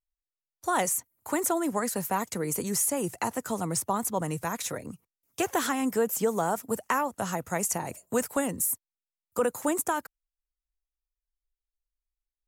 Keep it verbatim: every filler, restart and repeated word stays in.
Plus, Quince only works with factories that use safe, ethical, and responsible manufacturing. Get the high-end goods you'll love without the high price tag with Quince. Go to quince dot com.